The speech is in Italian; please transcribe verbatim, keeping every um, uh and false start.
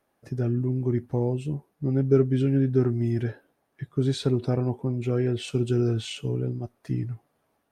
dal lungo riposo, non ebbero bisogno di dormire, e così salutarono con gioia il sorgere del sole al mattino.